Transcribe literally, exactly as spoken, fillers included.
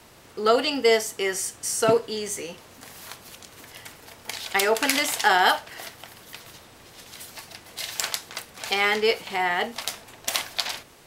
loading this is so easy. I opened this up, and it had